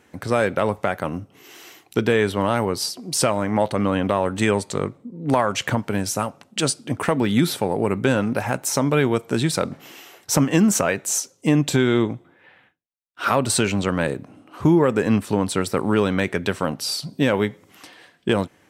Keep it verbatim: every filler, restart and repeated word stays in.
Because I, I look back on the days when I was selling multi-million dollar deals to large companies, how just incredibly useful it would have been to have somebody with, as you said, some insights into how decisions are made. Who are the influencers that really make a difference? You know, we, you know,